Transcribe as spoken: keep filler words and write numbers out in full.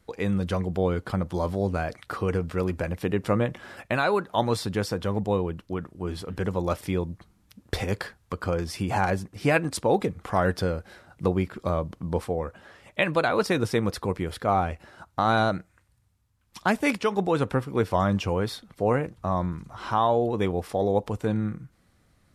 in the Jungle Boy kind of level that could have really benefited from it. And I would almost suggest that Jungle Boy would, would was a bit of a left field pick because he has he hadn't spoken prior to the week uh, before. And but I would say the same with Scorpio Sky. Um, I think Jungle Boy is a perfectly fine choice for it. Um, how they will follow up with him